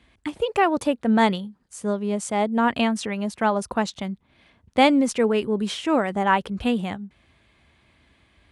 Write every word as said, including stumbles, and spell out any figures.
"I think I will take the money," Sylvia said, not answering Estrella's question. "Then Mister Waite will be sure that I can pay him."